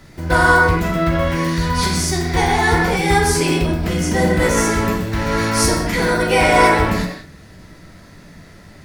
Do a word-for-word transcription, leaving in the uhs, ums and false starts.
Just to help him see what he's been missing. So come again.